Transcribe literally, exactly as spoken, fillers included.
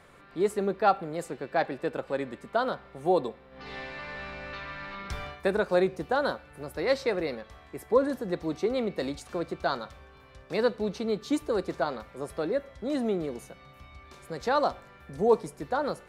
Если мы капнем несколько капель тетрахлорида титана в воду, тетрахлорид титана в настоящее время используется для получения металлического титана. Метод получения чистого титана за сто лет не изменился. Сначала двуокись титана